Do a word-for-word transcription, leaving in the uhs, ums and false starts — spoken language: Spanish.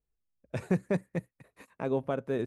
Hago parte de